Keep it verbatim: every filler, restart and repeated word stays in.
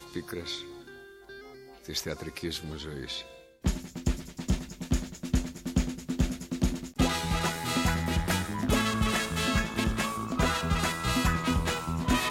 πίκρες της θεατρικής μου ζωής.